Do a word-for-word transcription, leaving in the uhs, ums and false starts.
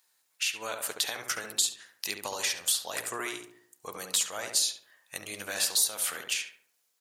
She worked for temperance, the abolition of slavery, women's rights, and universal suffrage.